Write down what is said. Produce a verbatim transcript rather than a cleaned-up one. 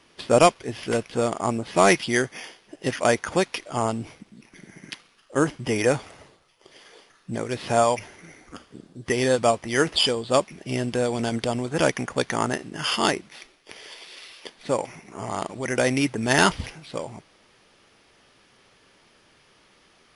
set up is that uh, on the side here, if I click on Earth data, notice how data about the Earth shows up, and uh, when I'm done with it, I can click on it and it hides. So, uh, what did I need? The math. So